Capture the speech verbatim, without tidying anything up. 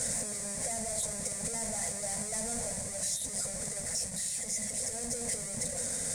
meditaba, contemplaba y hablaba con los hijos de Dios. Desde efectivamente que dentro